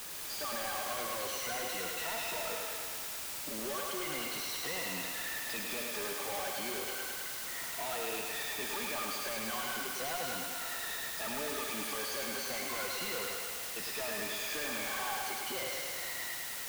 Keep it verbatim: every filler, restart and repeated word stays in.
on our overall strategy of cash flow, what do we need to spend to get the required yield? that is, if we go and spend nine hundred thousand dollars and we're looking for a seven percent gross yield, it's going to be extremely hard to get